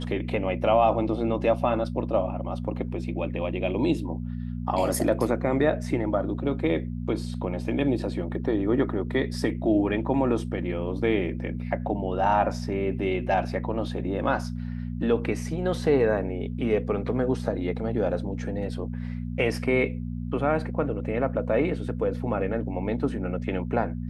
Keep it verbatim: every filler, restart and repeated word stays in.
que, que no hay trabajo, entonces no te afanas por trabajar más porque pues igual te va a llegar lo mismo. Ahora sí la Exacto. cosa cambia, sin embargo creo que pues con esta indemnización que te digo, yo creo que se cubren como los periodos de, de acomodarse, de darse a conocer y demás. Lo que sí no sé, Dani, y de pronto me gustaría que me ayudaras mucho en eso, es que tú sabes que cuando uno tiene la plata ahí, eso se puede esfumar en algún momento si uno no tiene un plan.